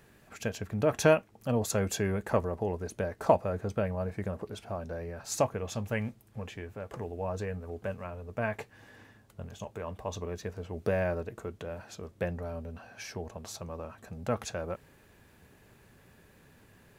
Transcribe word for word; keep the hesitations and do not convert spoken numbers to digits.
protective conductor, and also to cover up all of this bare copper, because bearing in mind if you're going to put this behind a uh, socket or something, once you've uh, put all the wires in, they're all bent round in the back, and it's not beyond possibility if this all bare that it could uh, sort of bend round and short onto some other conductor. But